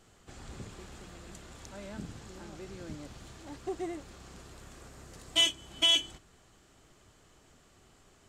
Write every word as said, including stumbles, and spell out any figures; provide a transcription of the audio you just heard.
I am. Yeah. I'm videoing it.